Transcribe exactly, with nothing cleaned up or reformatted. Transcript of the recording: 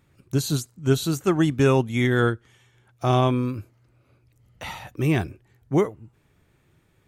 This is this is the rebuild year. Um, man, we're